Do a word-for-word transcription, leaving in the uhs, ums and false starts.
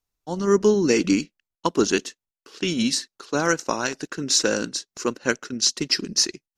Honourable lady opposite, please clarify the concerns from her constituency.